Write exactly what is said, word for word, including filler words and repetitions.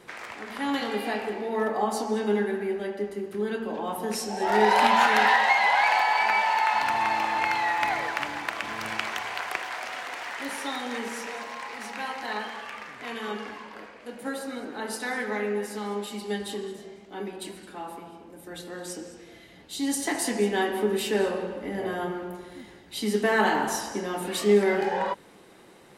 I'm counting on the fact that more awesome women are going to be elected to political office in the near future. This song is, is about that. And um, the person that I started writing this song, she's mentioned I Meet You for Coffee in the first verse. And she just texted me tonight for the show, and um, she's a badass, you know, if there's new her.